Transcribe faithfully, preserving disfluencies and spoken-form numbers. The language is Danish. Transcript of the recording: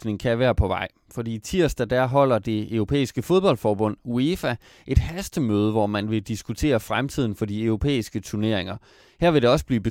kan være på vej. Fordi tirsdag der holder det europæiske fodboldforbund UEFA et hastemøde, hvor man vil diskutere fremtiden for de europæiske turneringer. Her vil det også blive